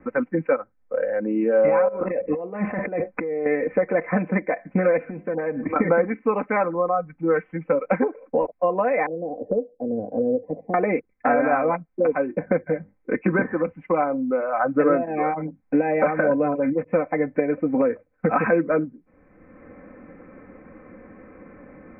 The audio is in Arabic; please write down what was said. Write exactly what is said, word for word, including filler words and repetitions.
خمسين سنه يعني يا عم والله شكلك شكلك عندك اثنين وعشرين سنه قد ما دي الصوره فعلا وانا عندي اثنين وعشرين سنه والله يعني انا شوف انا انا بضحك عليك انا واحد كبرت بس شويه عن عن زمان. لا يا عم لا يا عم والله انا لسه حاجه تانية لسه صغير حبيب قلبي.